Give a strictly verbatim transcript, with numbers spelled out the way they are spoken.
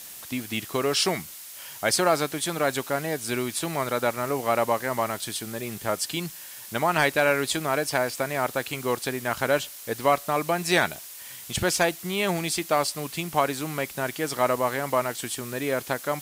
Ակտիվ դիրքորոշում։ Այսօր Ազատություն ռադիոկայանի հետ զրույցում անդրադառնալով Ղարաբաղյան բանակցությունների ընթացքին նման հայտարարություն արեց Հայաստանի արտաքին գործերի նախարար Էդվարդ Նալբանդյանը։ Ինչպես հայտնի է, հունիսի տասնութին Փարիզում մեկնարկեց Ղարաբաղյան բանակցությունների հերթական